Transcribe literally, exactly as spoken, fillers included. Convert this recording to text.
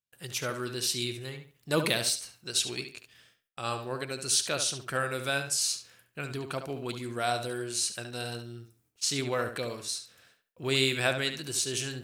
and Trevor this evening. No guest this week. Um, we're going to discuss some current events. Going to do a couple Would You Rathers and then see where it goes. We have made the decision